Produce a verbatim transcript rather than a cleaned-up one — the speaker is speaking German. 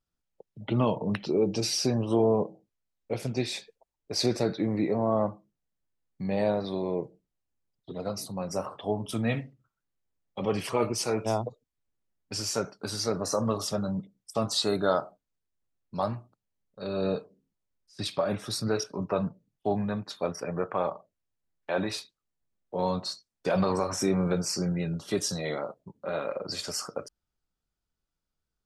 Genau, und äh, das ist eben so öffentlich, es wird halt irgendwie immer mehr so, so eine ganz normale Sache, Drogen zu nehmen. Aber die Frage ist halt, Ja, es ist halt, es ist halt was anderes, wenn ein zwanzigjähriger Mann äh, sich beeinflussen lässt und dann Drogen nimmt, weil es ein Rapper ehrlich. Und die andere Sache ist eben, wenn es irgendwie ein vierzehnjähriger äh, sich das